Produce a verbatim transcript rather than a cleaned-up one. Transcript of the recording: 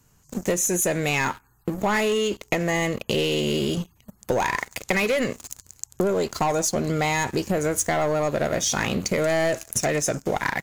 this is a matte white and then a black. And I didn't really call this one matte because it's got a little bit of a shine to it. So I just said black.